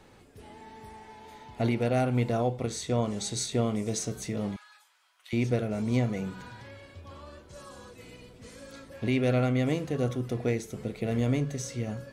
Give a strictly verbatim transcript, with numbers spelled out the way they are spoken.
a liberarmi da oppressioni, ossessioni, vessazioni. Libera la mia mente. Libera la mia mente da tutto questo, perché la mia mente sia